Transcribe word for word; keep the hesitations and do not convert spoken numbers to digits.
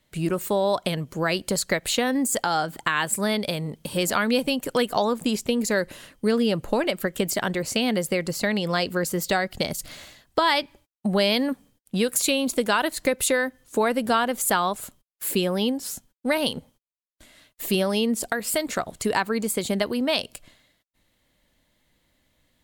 beautiful and bright descriptions of Aslan and his army. I think like all of these things are really important for kids to understand as they're discerning light versus darkness. But when you exchange the God of Scripture for the God of self, feelings reign. Feelings are central to every decision that we make.